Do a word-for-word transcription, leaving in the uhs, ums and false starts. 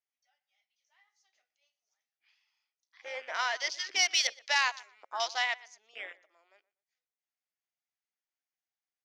And uh, this is gonna be the bathroom. All I have is a mirror at the moment.